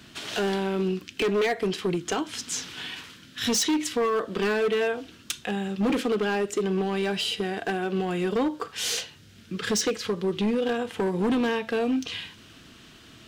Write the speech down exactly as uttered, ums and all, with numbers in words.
Um, kenmerkend voor die taft. Geschikt voor bruiden. Uh, moeder van de bruid in een mooi jasje, uh, een mooie rok. Geschikt voor borduren, voor hoeden maken.